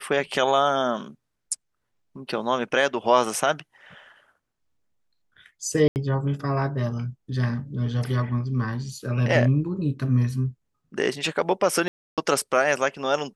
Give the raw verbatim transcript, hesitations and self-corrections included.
foi aquela. Como que é o nome? Praia do Rosa, sabe? Sei, já ouvi falar dela. Já, eu já vi algumas imagens. Ela é É, bem bonita mesmo. daí a gente acabou passando em outras praias lá que não eram